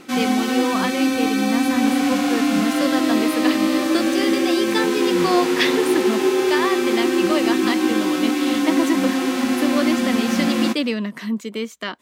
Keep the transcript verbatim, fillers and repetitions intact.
で森を歩いている皆さんがすごく楽しそうだったんですが、途中でねいい感じにこうカラスのガーって鳴き声が入るのもねなんかちょっとツボでしたね。一緒に見てるような感じでした。